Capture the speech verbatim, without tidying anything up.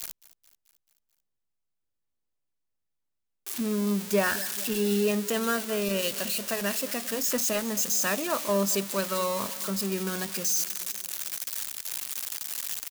Mm, ya. Y en tema de tarjeta gráfica, ¿crees que sea necesario o si puedo conseguirme una que es